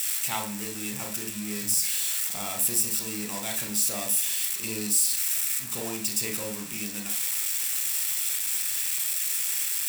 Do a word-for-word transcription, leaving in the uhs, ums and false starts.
Calvin Ridley and how good he is uh, physically and all that kind of stuff is going to take over being the